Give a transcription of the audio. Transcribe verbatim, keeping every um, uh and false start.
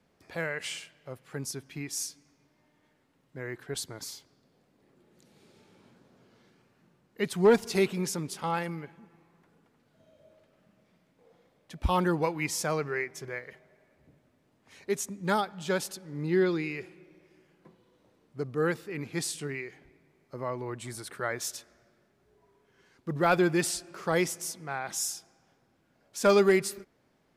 Parish of Prince of Peace, Merry Christmas. It's worth taking some time to ponder what we celebrate today. It's not just merely the birth and history of our Lord Jesus Christ, but rather this Christ's Mass celebrates